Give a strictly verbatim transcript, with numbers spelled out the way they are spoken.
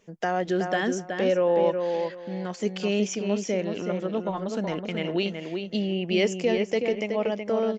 estaba Just Dance, pero no sé qué hicimos, el, nosotros lo jugamos en el, en el Wii, y vi es que ahorita que tengo rato